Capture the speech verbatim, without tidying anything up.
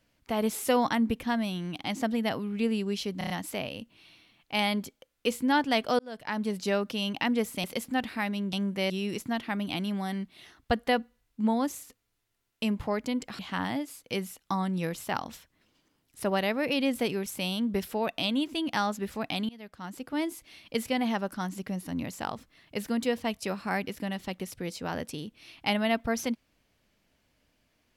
that is so unbecoming and something that really we should not say. And it's not like, oh, look, I'm just joking. I'm just saying it's not harming the you. It's not harming anyone. But the most important it has is on yourself. So whatever it is that you're saying, before anything else, before any other consequence, it's going to have a consequence on yourself. It's going to affect your heart. It's going to affect the spirituality. And when a person